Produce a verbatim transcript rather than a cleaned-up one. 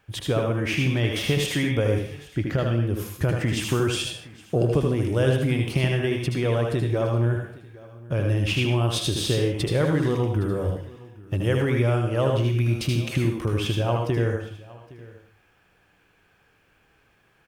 Governor. She makes history by becoming the country's first openly lesbian candidate to be elected governor. And then she wants to say to every little girl and every young L G B T Q person out there,